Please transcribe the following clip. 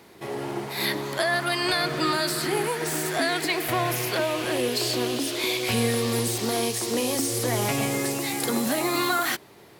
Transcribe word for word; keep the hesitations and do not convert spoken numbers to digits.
But we're not machines searching for solutions. Humans makes mistakes. Don't blame my